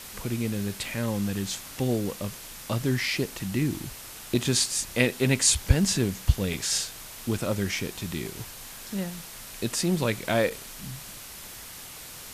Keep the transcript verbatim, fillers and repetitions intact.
putting it in a town that is full of other shit to do. It's just an expensive place with other shit to do. Yeah. It seems like I...